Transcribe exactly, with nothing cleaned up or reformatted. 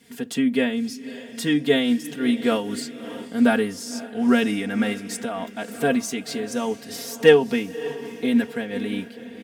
for two games, two games, three goals, and that is already an amazing start at thirty-six years old to still be in the Premier League.